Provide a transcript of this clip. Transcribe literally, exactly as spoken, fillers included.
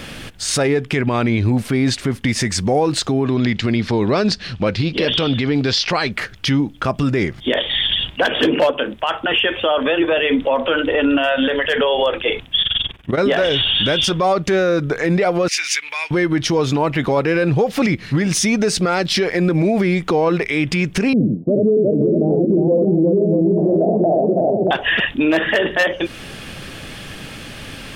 Syed Kirmani, who faced fifty-six balls, scored only twenty-four runs, but he kept yes. on giving the strike to Kapil Dev. Yes, that's important. Partnerships are very, very important in uh, limited over games. Well, yes. that, that's about uh, the India versus Zimbabwe, which was not recorded, and hopefully we'll see this match uh, in the movie called eighty-three.